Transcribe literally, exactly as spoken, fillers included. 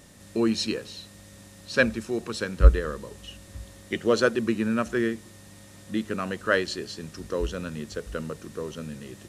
O E C S, seventy-four percent or thereabouts. It was at the beginning of the, the economic crisis in two thousand eight, September two thousand eight.